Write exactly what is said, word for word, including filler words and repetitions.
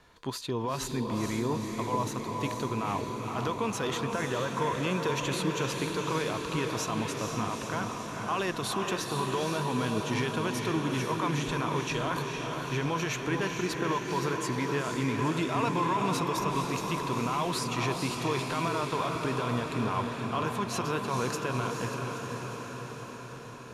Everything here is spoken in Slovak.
pustil vlastný B-reel a volá sa to TikTok Now. A dokonca išli tak ďaleko, nie je to ešte súčasť TikTokovej apky, je to samostatná apka, ale je to súčasť toho dolného menu, čiže je to vec, ktorú vidíš okamžite na očiach, že môžeš pridať príspevok, pozrieť si videa iných ľudí, alebo rovno sa dostať do tých TikTok Nows, čiže tých tvojich kamarátov, ak pridali nejaký Now. Ale foť sa zatiaľ externá